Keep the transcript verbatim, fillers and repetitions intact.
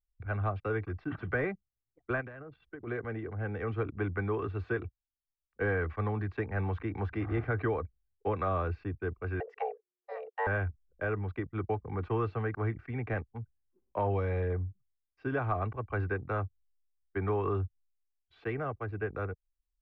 Han har stadigvæk lidt tid tilbage. Blandt andet spekulerer man i, om han eventuelt vil benåde sig selv øh, for nogle af de ting, han måske, måske ikke har gjort under sit øh, præsidentskab. Ja, er det måske blevet brugt nogle metoder, som ikke var helt fine i kanten. Og øh, tidligere har andre præsidenter benådet senere præsidenter